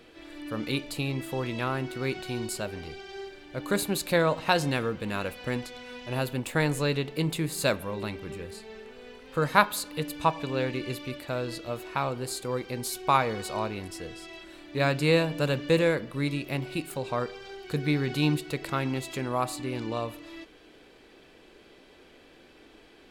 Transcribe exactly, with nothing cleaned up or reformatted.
from eighteen forty-nine to eighteen seventy. A Christmas Carol has never been out of print and has been translated into several languages. Perhaps its popularity is because of how this story inspires audiences. The idea that a bitter, greedy, and hateful heart could be redeemed to kindness, generosity, and love